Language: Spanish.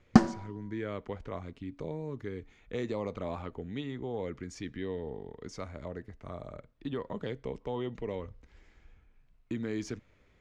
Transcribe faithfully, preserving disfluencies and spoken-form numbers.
quizás algún día puedes trabajar aquí y todo, que ella ahora trabaja conmigo, al principio, ¿sabes? Ahora que está... Y yo, ok, todo, todo bien por ahora. Y me dice,